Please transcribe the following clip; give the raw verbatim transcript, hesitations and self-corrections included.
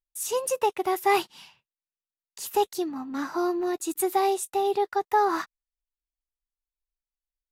信じてください。奇跡も魔法も実在していることを。